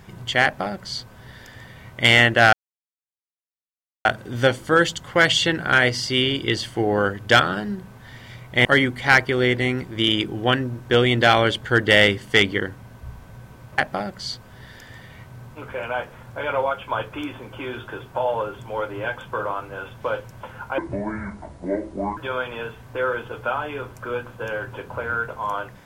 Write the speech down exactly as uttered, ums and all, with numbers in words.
in the chat box. And uh, the first question I see is for Don. And are you calculating the one billion dollars per day figure? Chat box. Okay, and I, I got to watch my P's and Q's because Paul is more the expert on this, but I believe what we're doing is there is a value of goods that are declared on